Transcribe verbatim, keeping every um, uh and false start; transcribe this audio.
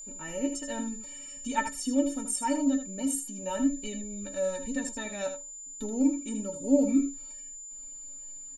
alt. Ähm, die Aktion von zweihundert Messdienern im äh, Petersberger Dom in Rom